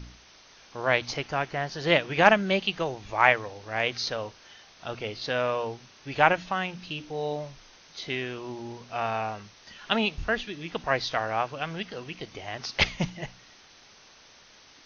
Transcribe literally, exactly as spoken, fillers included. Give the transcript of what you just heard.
Right, TikTok dances. Yeah, we gotta make it go viral, right? So, okay, so we gotta find people to. Um, I mean, first we, we could probably start off. I mean, we could we could dance.